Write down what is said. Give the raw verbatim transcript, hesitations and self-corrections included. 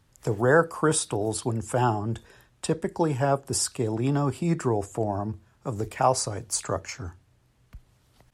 The rare crystals, when found, typically have the scalenohedral form of the calcite structure.